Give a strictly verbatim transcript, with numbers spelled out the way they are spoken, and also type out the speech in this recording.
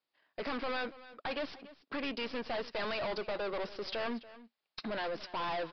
I come from a, I guess, pretty decent-sized family, older brother, little sister. When I was five,